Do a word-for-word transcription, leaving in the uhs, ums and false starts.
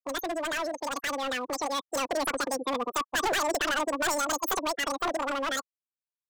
And that's the reason why now you just feel like a five-year-old now, make sure you're, you know, putting yourself in check and doing something. So, I think I really keep talking about other people's money, you know, but it's such a great topic, and so many people want to learn more about it.